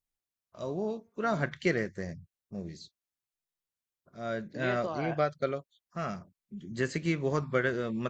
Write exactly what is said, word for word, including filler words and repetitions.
अ, वो पूरा हटके रहते हैं मूवीज। ये तो ये है। बात कर लो। हाँ, जैसे कि बहुत बड़े अ,